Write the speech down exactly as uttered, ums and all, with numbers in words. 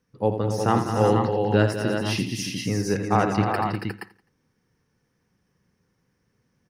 Open some old dusty sheets in the attic.